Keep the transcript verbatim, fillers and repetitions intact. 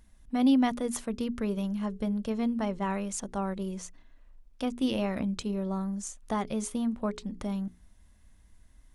Many methods for deep breathing have been given by various authorities. Get the air into your lungs. That is the important thing.